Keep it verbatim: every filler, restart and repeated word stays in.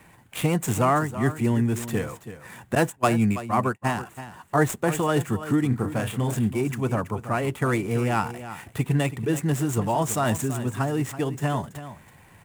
Chances are you're feeling this too. That's why you need Robert Half. Our specialized recruiting professionals engage with our proprietary A I to connect businesses of all sizes with highly skilled talent.